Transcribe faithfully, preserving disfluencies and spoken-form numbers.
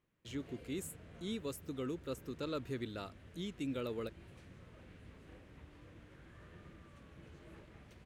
cashew cookies, ಈ ವಸ್ತುಗಳು ಪ್ರಸ್ತುತ ಲಭ್ಯವಿಲ್ಲ, ಈ ತಿಂಗಳ ಒಳಗೆ